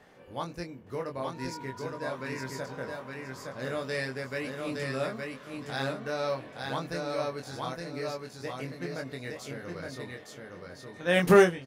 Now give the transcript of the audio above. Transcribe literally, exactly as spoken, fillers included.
One thing good about One these kids is they are very receptive. They are very receptive. You know, they they're very keen to learn. Very keen to and, uh, and one thing uh, which is one thing is they're implementing it straight away. So they're improving.